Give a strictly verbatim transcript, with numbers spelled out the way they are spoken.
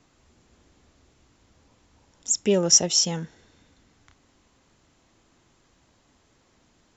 спела совсем